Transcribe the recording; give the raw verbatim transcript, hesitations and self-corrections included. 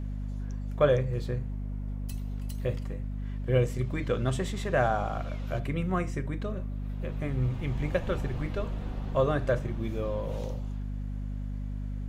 ¿Cuál es ese? Este. Pero el circuito, no sé si será... Aquí mismo hay circuito. ¿Implica esto el circuito? ¿O dónde está el circuito?